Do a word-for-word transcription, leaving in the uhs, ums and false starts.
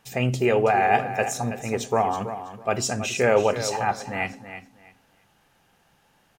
faintly aware that something is wrong, but is unsure what is happening.